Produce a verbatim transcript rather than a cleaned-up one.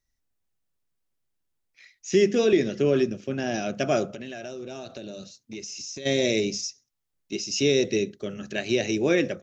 Sí, estuvo lindo, estuvo lindo. Fue una etapa, ponele, habrá durado hasta los dieciséis, diecisiete, con nuestras guías de ida y vuelta,